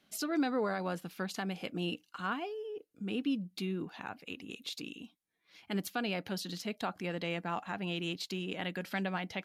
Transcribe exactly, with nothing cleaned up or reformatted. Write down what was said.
I still remember where I was the first time it hit me. I maybe do have A D H D. And it's funny, I posted a TikTok the other day about having A D H D, and a good friend of mine texted